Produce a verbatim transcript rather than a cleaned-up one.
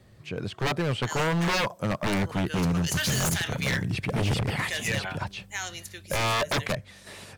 Cioè, scusatemi un secondo. No, eh, qui eh, non mi dispiace, mi dispiace, mi dispiace. Eh, ok.